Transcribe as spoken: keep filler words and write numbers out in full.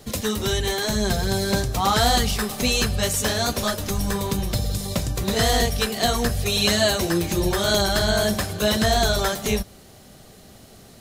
كتبنا عاشوا في بساطتهم لكن أوفياء وجواد بلا رتب